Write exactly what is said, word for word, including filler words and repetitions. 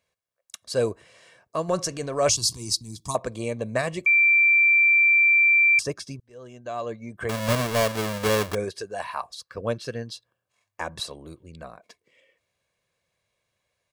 So, um, once again, the Russian space news propaganda magic. sixty billion dollars Ukraine money laundering bill goes to the House. Coincidence? Absolutely not.